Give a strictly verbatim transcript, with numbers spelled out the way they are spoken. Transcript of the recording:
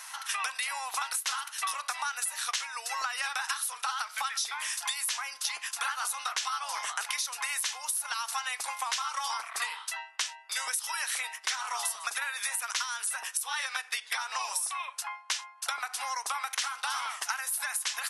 بندي on van de straat, grote mannen zeggen Billoula, jij bent echt soldaat en fatje. Die is mijn G, brada zonder parol. En Kishon die is boos, slaaf en kom van Marok. Nee, nu is goeie geen garros. Met redden die zijn aan, ze zwaaien met die ganos. Ben met Moro, ben met Kanda. Er is zes,